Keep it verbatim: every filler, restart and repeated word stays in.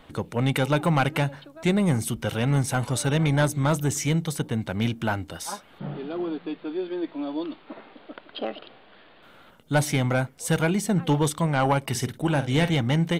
Hidropónicas La Comarca tienen en su terreno en San José de Minas más de ciento setenta mil plantas. El agua de treinta días viene con abono. Chévere. La siembra se realiza en tubos con agua que circula diariamente